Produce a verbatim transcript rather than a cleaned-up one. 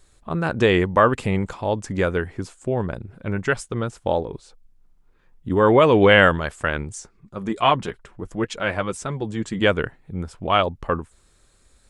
On that day, Barbicane called together his foremen and addressed them as follows. "You are well aware, my friends, of the object with which I have assembled you together in this wild part of